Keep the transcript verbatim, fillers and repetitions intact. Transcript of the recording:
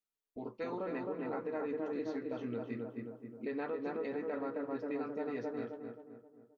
Urte-hurren egunek atera dituzte isiltasunetik, Lenarotik herritar baten testigantziari esker.